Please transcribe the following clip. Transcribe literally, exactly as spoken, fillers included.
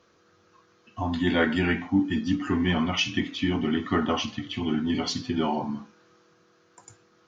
Anghela Guérékou est diplômée en architecture de l'école d'architecture de l'université de Rome.